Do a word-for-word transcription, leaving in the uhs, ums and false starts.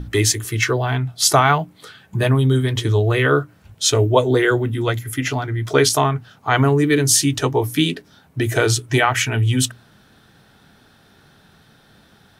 basic feature line style. Then we move into the layer. So what layer would you like your feature line to be placed on? I'm going to leave it in C topo feet because the option of use